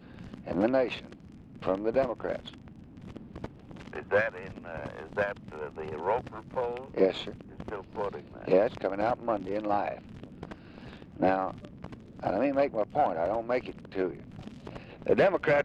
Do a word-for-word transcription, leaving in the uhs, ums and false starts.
in the nation from the Democrats. Is that in, uh, is that uh, the Roper poll? Yes, sir. You're still quoting that? Yeah, it's coming out Monday in Life. Now, let me make my point. I don't make it to you. The Democrats